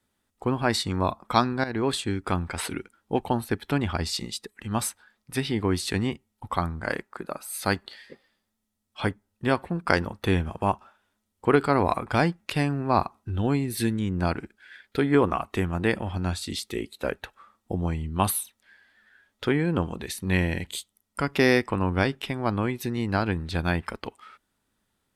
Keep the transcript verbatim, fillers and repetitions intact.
この配信は考えるを習慣化するをコンセプトに配信しております。ぜひご一緒にお考えください。はい。では今回のテーマは、これからは外見はノイズになるというようなテーマでお話ししていきたいと思います。というのもですね、きっかけ、この外見はノイズになるんじゃないかと